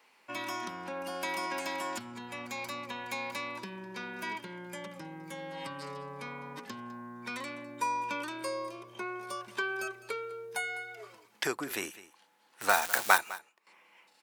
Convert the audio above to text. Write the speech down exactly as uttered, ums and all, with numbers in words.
Thưa quý vị và các bạn,